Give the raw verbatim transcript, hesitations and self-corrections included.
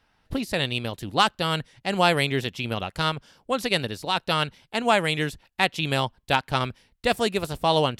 please send an email to lockedonnyrangers at gmail dot com. Once again, that is lockedonnyrangers at gmail dot com. Definitely give us a follow on